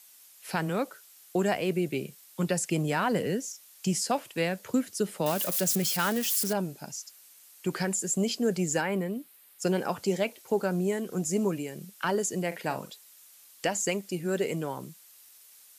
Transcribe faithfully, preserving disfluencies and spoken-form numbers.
FANUC oder A B B. Und das Geniale ist, die Software prüft sofort, ob das mechanisch zusammenpasst. Du kannst es nicht nur designen, sondern auch direkt programmieren und simulieren, alles in der Cloud. Das senkt die Hürde enorm.